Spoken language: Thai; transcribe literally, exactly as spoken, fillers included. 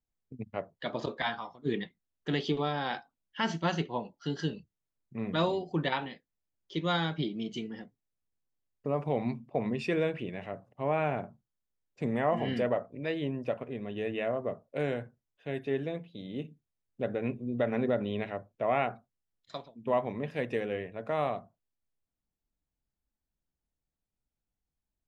ครับกับประสบการณ์ของคนอื่นเนี่ยก็เลยคิดว่าห้าสิบห้าสิบผมครึ่งครึ่งแล้วอืมอืมคุณดามเนี่ยคิดว่าผีมีจริงไหมครับสำหรับผมผมไม่เชื่อเรื่องผีนะครับเพราะว่าถึงแม้ว่าอืมผมจะแบบได้ยินจากคนอื่นมาเยอะแยะว่าแบบเออเคยเจอเรื่องผีแบบนั้นแบบนั้นหรือแบบนี้นะครับแต่ว่าครับผมตัวผมไม่เคยเจอเลยแล้วก็